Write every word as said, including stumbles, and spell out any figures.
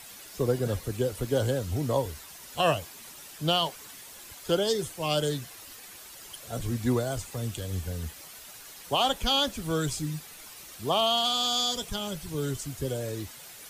So they're going to forget forget him. Who knows? All right. Now, today is Friday, as we do Ask Frank Anything. A lot of controversy. A lot of controversy today